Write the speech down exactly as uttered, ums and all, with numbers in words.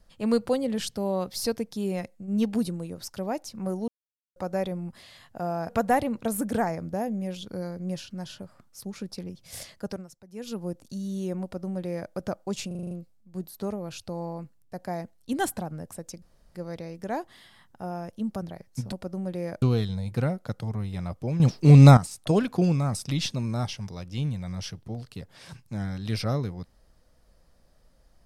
И мы поняли, что все-таки не будем ее вскрывать, мы лучше подарим, э, подарим, разыграем, да, меж, э, меж наших слушателей, которые нас поддерживают. И мы подумали, это очень будет здорово, что такая иностранная, кстати говоря, игра э, им понравится. Мы подумали... Дуэльная игра, которую, я напомню, у нас, только у нас, лично в нашем владении, на нашей полке э, лежала, и вот